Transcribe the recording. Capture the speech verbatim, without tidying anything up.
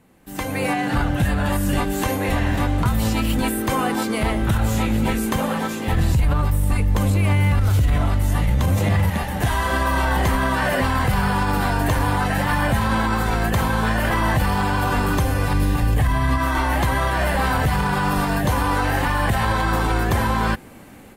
A všichni společně, a všichni společně, život si užijem, život si užijem.